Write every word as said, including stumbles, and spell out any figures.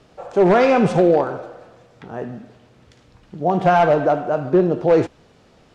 It's a ram's horn. I, one time I've, I've been to a place